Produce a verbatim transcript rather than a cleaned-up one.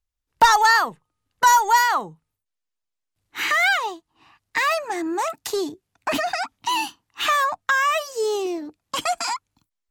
Bow wow! Bow wow! Hi, I'm a monkey. How are you?